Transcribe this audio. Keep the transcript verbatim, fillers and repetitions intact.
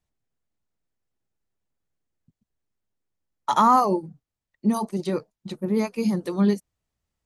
Ah, no, pues yo, yo creía que gente molesta.